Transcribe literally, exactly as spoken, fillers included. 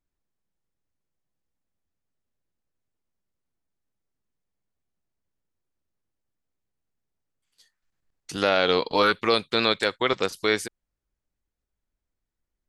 Claro, o de pronto no te acuerdas, puede ser